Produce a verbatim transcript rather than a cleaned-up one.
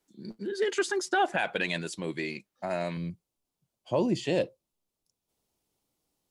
there's interesting stuff happening in this movie. Um, holy shit.